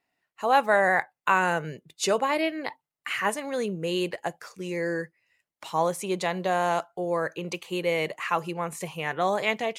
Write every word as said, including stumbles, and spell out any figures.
However, um, Joe Biden hasn't really made a clear policy agenda or indicated how he wants to handle anti